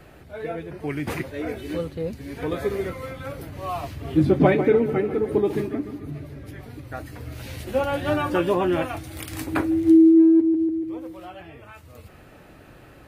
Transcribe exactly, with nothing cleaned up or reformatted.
इसमें फाइन करो फाइन करो पॉलिथीन का चल जो